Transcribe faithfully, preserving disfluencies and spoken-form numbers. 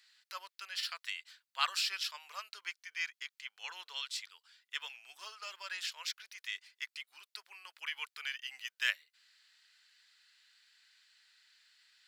প্রত্যাবর্তনের সাথে পারস্যের সম্ভ্রান্ত ব্যক্তিদের একটি বড় দল ছিল এবং মুঘল দরবারের সংস্কৃতিতে একটি গুরুত্বপূর্ণ পরিবর্তনের ইঙ্গিত দেয়।